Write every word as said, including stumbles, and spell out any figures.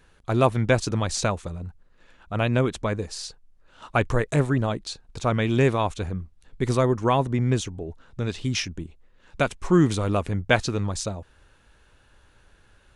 I love him better than myself, Ellen, and I know it by this. I pray every night that I may live after him, because I would rather be miserable than that he should be. That proves I love him better than myself.